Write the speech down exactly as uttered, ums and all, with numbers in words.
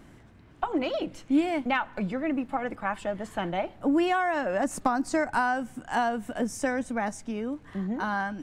Oh, neat. Yeah. Now, you're going to be part of the craft show this Sunday. We are a, a sponsor of, of uh, S I R S Rescue. Mm-hmm. um,